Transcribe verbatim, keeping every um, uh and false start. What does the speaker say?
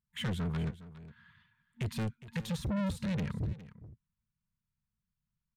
pictures of it. It's a it's a small stadium.